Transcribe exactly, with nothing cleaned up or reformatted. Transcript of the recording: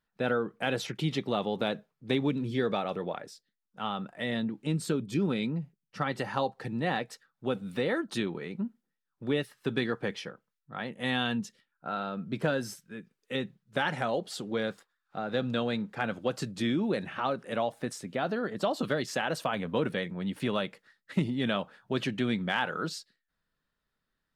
that are at a strategic level that they wouldn't hear about otherwise. Um, and in so doing, trying to help connect what they're doing with the bigger picture, right? And um, because it, it that helps with uh, them knowing kind of what to do and how it all fits together. It's also very satisfying and motivating when you feel like, you know, what you're doing matters.